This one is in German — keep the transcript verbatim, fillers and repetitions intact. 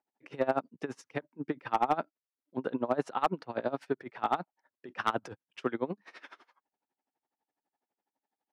Rückkehr des Captain Picard und ein neues Abenteuer für Picard, Picard, Entschuldigung.